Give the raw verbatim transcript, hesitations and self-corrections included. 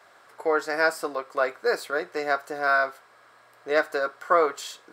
of course, it has to look like this, right? They have to have, they have to approach